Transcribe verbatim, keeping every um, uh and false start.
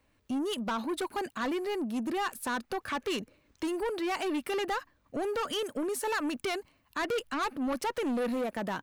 ᱤᱧᱤᱡ ᱵᱟᱹᱦᱩ ᱡᱚᱠᱷᱚᱱ ᱟᱹᱞᱤᱧ ᱨᱮᱱ ᱜᱤᱫᱽᱨᱟᱹᱣᱟᱜ ᱥᱟᱨᱛᱷᱚ ᱠᱷᱟᱹᱛᱤᱨ ᱛᱤᱸᱜᱩᱱ ᱨᱮᱭᱟᱜ ᱮ ᱨᱤᱠᱟᱹ ᱞᱮᱫᱟ ᱩᱱᱫᱚ ᱤᱧ ᱩᱱᱤ ᱥᱟᱞᱟᱜ ᱢᱤᱫᱴᱟᱝ ᱟᱹᱰᱤ ᱟᱸᱴ ᱢᱚᱪᱟᱛᱮᱧ ᱞᱟᱹᱲᱦᱟᱹᱭ ᱟᱠᱟᱫᱟ ᱾